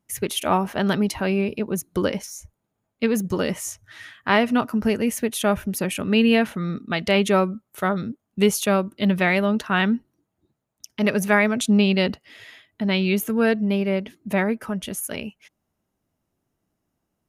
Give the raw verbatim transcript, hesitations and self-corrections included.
switched off, and let me tell you, it was bliss. It was bliss. I have not completely switched off from social media, from my day job, from this job in a very long time, and it was very much needed. And I use the word needed very consciously.